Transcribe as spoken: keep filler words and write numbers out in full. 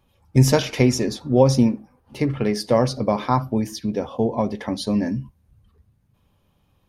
In such cases, voicing typically starts about halfway through the whole of the consonant.